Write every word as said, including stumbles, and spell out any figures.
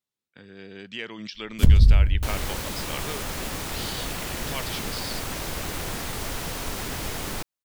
Ee, diğer oyuncuların da gösterdiği performanslarda tartışmasız.